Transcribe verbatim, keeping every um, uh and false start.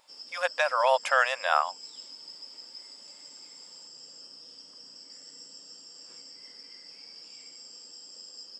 You had better all turn in now.